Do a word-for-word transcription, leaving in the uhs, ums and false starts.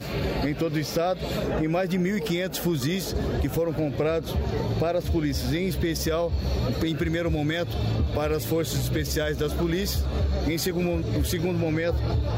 em todo o estado e mais de mil e quinhentos fuzis que foram comprados para as polícias, em especial, em primeiro momento, para as forças especiais das polícias, em segundo, em segundo momento,